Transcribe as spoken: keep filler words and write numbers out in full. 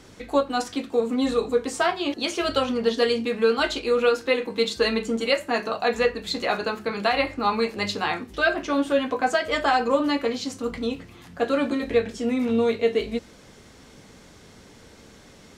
Код на скидку внизу в описании. Если вы тоже не дождались Библию ночи и уже успели купить что-нибудь интересное, то обязательно пишите об этом в комментариях. Ну а мы начинаем. Что я хочу вам сегодня показать, это огромное количество книг, которые были приобретены мной этой